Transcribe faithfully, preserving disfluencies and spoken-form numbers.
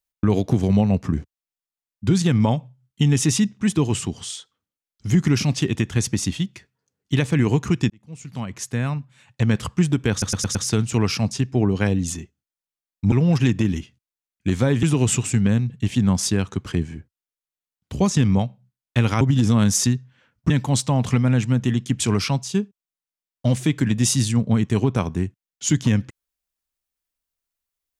le recouvrement non plus. Deuxièmement, il nécessite plus de ressources. Vu que le chantier était très spécifique, il a fallu recruter des consultants externes et mettre plus de personnes sur le chantier pour le réaliser. Allonge les délais. Les va-et-vient plus de ressources humaines et financières que prévu. Troisièmement, elle mobilisant ainsi un lien constant entre le management et l'équipe sur le chantier, en fait que les décisions ont été retardées, ce qui implique